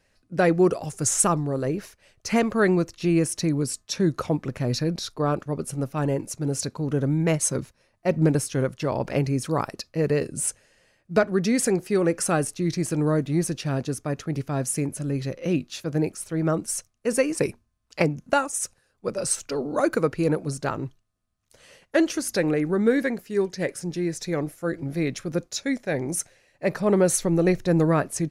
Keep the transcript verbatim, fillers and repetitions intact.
They would offer some relief. Tampering with G S T was too complicated. Grant Robertson, the finance minister, called it a massive administrative job, and he's right, it is. But reducing fuel excise duties and road user charges by twenty-five cents a litre each for the next three months is easy. And thus, with a stroke of a pen, it was done. Interestingly, removing fuel tax and G S T on fruit and veg were the two things economists from the left and the right said